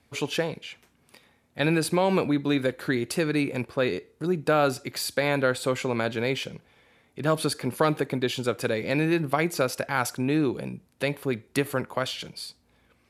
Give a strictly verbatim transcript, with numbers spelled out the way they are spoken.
social change. And in this moment, we believe that creativity and play really does expand our social imagination. It helps us confront the conditions of today, and it invites us to ask new and thankfully different questions.